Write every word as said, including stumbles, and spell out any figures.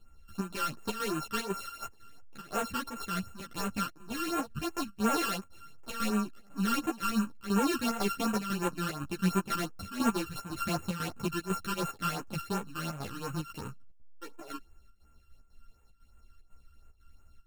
You got Gary Bruce. All sorts of stuff. I thought, you know, pretty good. And Michael, I, I knew that I somebody on your mind because it got a ton of interesting stuff in it because it just got us uh, to fit my real history.